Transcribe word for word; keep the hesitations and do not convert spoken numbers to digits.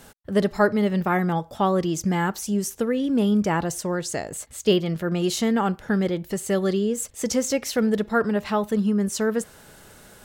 The Department of Environmental Quality's maps use three main data sources: state information on permitted facilities, statistics from the Department of Health and Human Services,